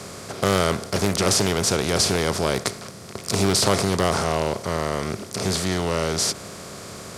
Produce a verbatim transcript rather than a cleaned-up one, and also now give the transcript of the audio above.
um, I think Justin even said it yesterday of like, he was talking about how um, his view was